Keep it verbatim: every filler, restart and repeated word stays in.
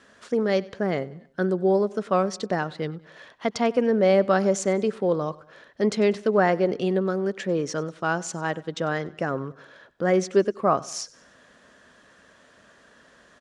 made plan, and the wall of the forest about him, had taken the mare by her sandy forelock and turned the waggon in among the trees on the far side of a giant gum, blazed with a cross,